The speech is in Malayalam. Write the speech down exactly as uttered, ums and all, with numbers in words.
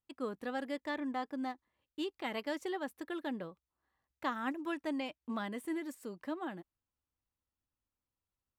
ഗോത്രവർഗക്കാർ ഉണ്ടാക്കുന്ന ഈ കരകൗശലവസ്തുക്കൾ കണ്ടോ; കാണുമ്പോൾ തന്നെ മനസ്സിനൊരു സുഖമാണ്.